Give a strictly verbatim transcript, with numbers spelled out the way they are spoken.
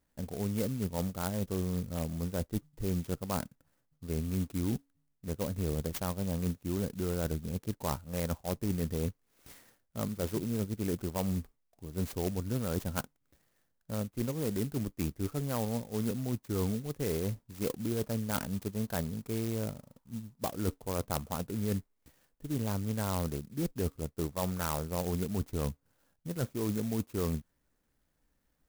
Anh có ô nhiễm thì có một cái tôi uh, muốn giải thích thêm cho các bạn về nghiên cứu để các bạn hiểu tại sao các nhà nghiên cứu lại đưa ra được những kết quả nghe nó khó tin đến thế. Um, giả dụ như là cái tỷ lệ tử vong của dân số một nước nào đấy chẳng hạn, uh, thì nó có thể đến từ một tỷ thứ khác nhau, đúng không? Ô nhiễm môi trường cũng có thể, rượu bia, tai nạn, cho đến cả những cái uh, bạo lực hoặc là thảm họa tự nhiên. Thế thì làm như nào để biết được là tử vong nào do ô nhiễm môi trường, nhất là khi ô nhiễm môi trường